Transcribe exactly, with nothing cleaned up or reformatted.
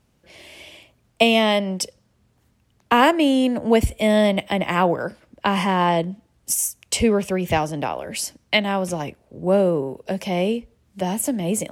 And I mean, within an hour, I had two or three thousand dollars. And I was like, whoa, okay, that's amazing.